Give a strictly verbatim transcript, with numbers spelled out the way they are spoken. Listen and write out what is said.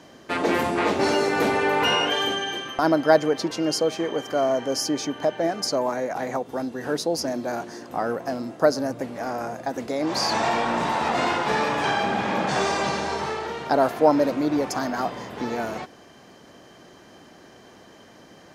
I'm a graduate teaching associate with uh, the C S U Pep Band, so I, I help run rehearsals and uh, are, am president at the, uh, at the games. At our four-minute media timeout, the uh,